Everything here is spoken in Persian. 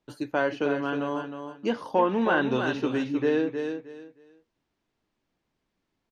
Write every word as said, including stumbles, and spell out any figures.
راستی فرشاد منو یه خانوم اندازشو بگیره؟